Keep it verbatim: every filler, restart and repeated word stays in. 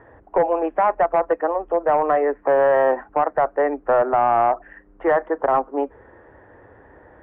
Comunitatea poate că nu întotdeauna este foarte atentă la ceea ce transmit